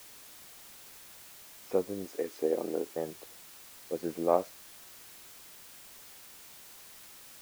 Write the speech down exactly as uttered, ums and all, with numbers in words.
Southern's essay on the event was his last